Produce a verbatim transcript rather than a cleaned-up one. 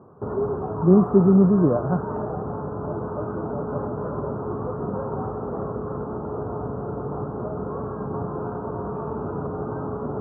Ne istediğini bil ya.